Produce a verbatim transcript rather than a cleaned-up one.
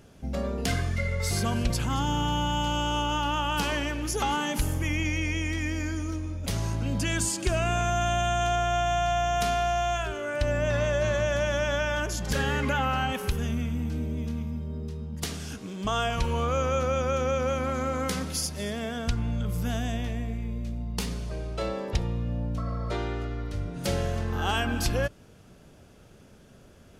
Sometimes I feel discouraged, and I think my work's in vain. I'm t-